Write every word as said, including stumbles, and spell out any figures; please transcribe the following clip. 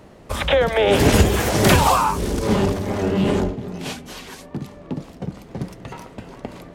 Scare me.